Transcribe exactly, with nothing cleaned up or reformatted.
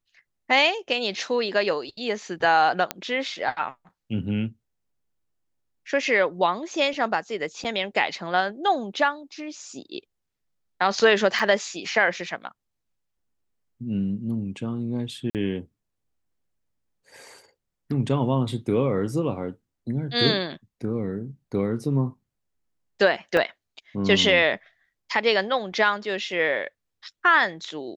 哎，给你出一个有意思的冷知识啊，嗯哼。说是王先生把自己的签名改成了“弄璋之喜”，然后所以说他的喜事儿是什么？嗯，弄璋应该是弄璋，我忘了是得儿子了还是应该是得嗯，得儿得儿子吗？对对，就嗯是他这个弄璋就是汉族